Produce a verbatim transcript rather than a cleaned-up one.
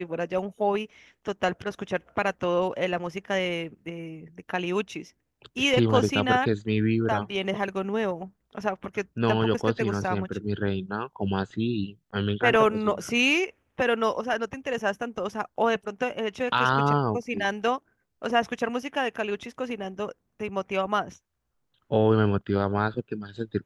que fuera ya un hobby total, pero escuchar para todo eh, la música de, de, de Kali Uchis. Y de Sí, marica, porque cocinar es mi vibra. también es algo nuevo. O sea, porque No, tampoco yo es que te cocino gustaba siempre, mucho. mi reina. ¿Cómo así? A mí me encanta Pero no, cocinar. sí, pero no, o sea, no te interesabas tanto. O sea, o de pronto el hecho de que escuchar Ah, ok. cocinando, o sea, escuchar música de Kali Uchis cocinando te motiva más. Hoy me motiva más porque me hace sentir